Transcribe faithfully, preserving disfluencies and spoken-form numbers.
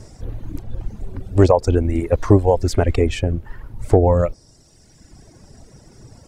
resulted in the approval of this medication for